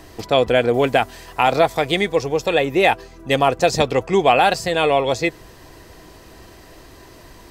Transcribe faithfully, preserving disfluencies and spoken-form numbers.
gustado traer de vuelta a Achraf Hakimi, por supuesto la idea de marcharse a otro club, al Arsenal o algo así.